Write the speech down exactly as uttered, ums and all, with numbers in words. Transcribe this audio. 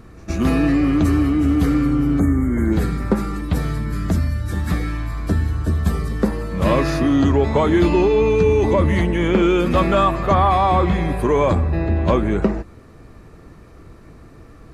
На широкой луговине, на мягкой траве